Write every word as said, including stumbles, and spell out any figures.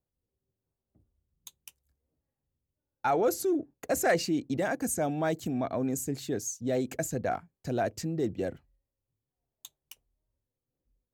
A wasu ƙasashe idan aka samu makin ma'aunin Celsius ya yi ƙasa da talatin da biyar